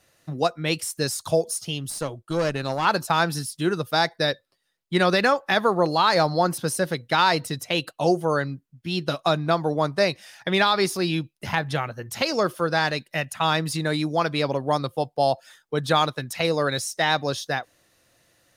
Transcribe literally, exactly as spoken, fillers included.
what makes this Colts team so good. And a lot of times it's due to the fact that, you know, they don't ever rely on one specific guy to take over and be the a number one thing. I mean, obviously you have Jonathan Taylor for that at, at times. You know, you want to be able to run the football with Jonathan Taylor and establish that